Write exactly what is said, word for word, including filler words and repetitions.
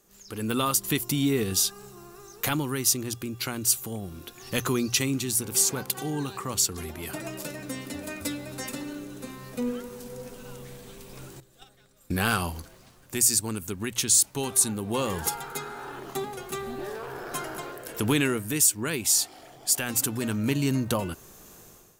But in the last fifty years, camel racing has been transformed, echoing changes that have swept all across Arabia. Now, this is one of the richest sports in the world. The winner of this race stands to win a million dollars.